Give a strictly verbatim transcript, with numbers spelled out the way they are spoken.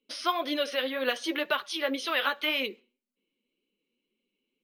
Sang, Dino sérieux, la cible est partie, la mission est ratée.